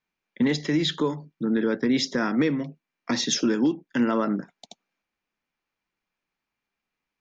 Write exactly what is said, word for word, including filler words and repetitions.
En este disco donde el baterista Memo hace su debut en la banda.